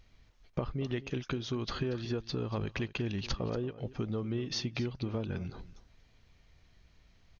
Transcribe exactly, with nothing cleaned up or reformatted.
Parmi les quelques autres réalisateurs avec lesquels il travaille, on peut nommer Sigurd Wallén.